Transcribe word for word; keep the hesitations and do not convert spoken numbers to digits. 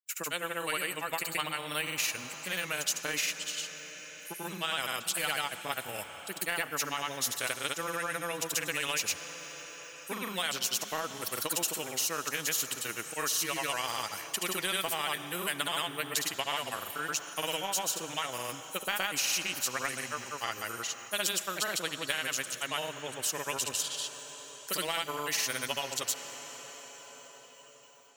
for better way of marketing my nation in emancipation. Through my A I platform to capture my lungs data during neural stimulation. Room Labs is partnered with the Coastal Research Institute, or C R I, to identify new and non-linguistic biomarkers of the loss of myelin, the fatty sheets surrounding herpes, that is progressively damaged by multiple sclerosis. The collaboration involves us